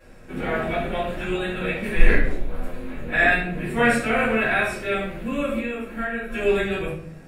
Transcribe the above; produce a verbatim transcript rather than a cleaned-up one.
Our mathematical Duolingo incubator. And before I start, I want to ask um, who of you have heard of Duolingo before?